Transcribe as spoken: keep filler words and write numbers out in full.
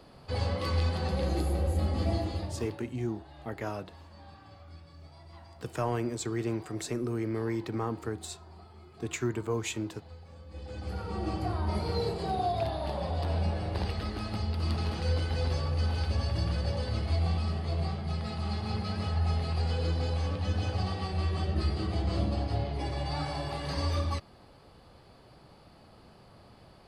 Say, but you are God. The following is a reading from Saint Louis Marie de Montfort's The True Devotion to